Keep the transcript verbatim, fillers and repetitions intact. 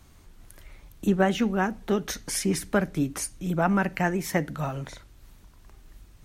Hi va jugar tots sis partits, i va marcar disset gols.